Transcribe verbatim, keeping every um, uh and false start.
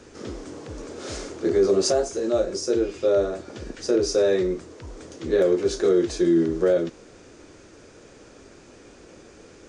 Because on a Saturday night, instead of uh, instead of saying, yeah, we'll just go to Rev